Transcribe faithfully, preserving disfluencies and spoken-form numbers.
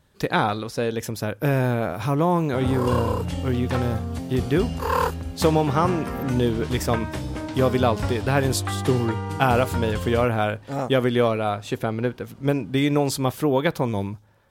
till Al och säger liksom så här, uh, how long are you uh, are you gonna you do? Som om han nu liksom, jag vill alltid, det här är en stor ära för mig att få göra det här. Ja. Jag vill göra tjugofem minuter. Men det är ju någon som har frågat honom